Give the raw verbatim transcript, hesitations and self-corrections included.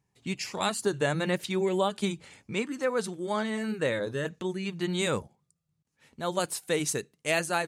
You trusted them, and if you were lucky, maybe there was one in there that believed in you. Now, let's face it, as I've